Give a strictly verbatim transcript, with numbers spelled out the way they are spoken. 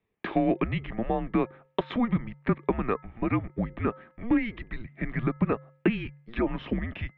ꯊꯥ ꯑꯅꯤꯒꯤ ꯃꯃꯥꯡꯗ ꯑꯁꯣꯏꯕ ꯃꯤꯇꯔ ꯑꯃꯅ ꯃꯔꯝ ꯑꯣꯏꯗꯨꯅ ꯃꯩꯒꯤ ꯕꯤꯜ ꯍꯦꯟꯒꯠꯂꯛꯄꯅ ꯑꯩ ꯌꯥꯝꯅ ꯁꯥꯎꯅꯤꯡꯈꯤ꯫